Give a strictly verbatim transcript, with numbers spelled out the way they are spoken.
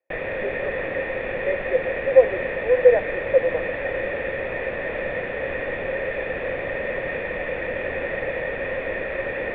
L'obiettivo di rispondere a questa domanda.